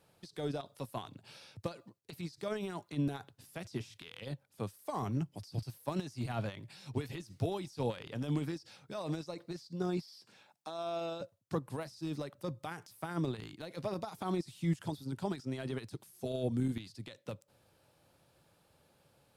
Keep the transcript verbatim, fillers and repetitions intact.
just goes out for fun. But if he's going out in that fetish gear for fun, what sort of fun is he having with his boy toy? And then with his, oh, and there's like this nice, uh, progressive, like the Bat Family. Like, but the Bat Family is a huge concept in the comics, and the idea that it took four movies to get the